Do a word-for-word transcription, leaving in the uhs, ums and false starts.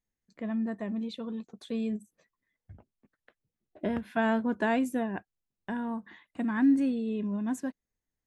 الكلام ده، تعملي شغل تطريز. آه، فكنت عايزة. اه كان عندي مناسبة